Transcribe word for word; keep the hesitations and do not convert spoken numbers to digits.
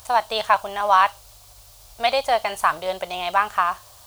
สวัสดีค่ะคุณนวัดไม่ได้เจอกันสามเดือนเป็นยังไงบ้างคะ